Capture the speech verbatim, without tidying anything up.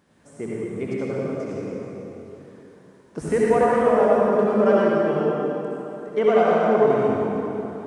Save টেক্সটটা হচ্ছে। তো সেভ করার জন্য আমরা প্রথমে করা হলো এবার আমরা কোড লিখব।